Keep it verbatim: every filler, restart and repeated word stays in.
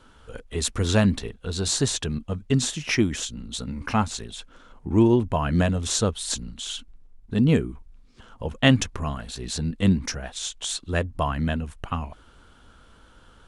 is presented as a system of institutions and classes ruled by men of substance. The new, of enterprises and interests led by men of power.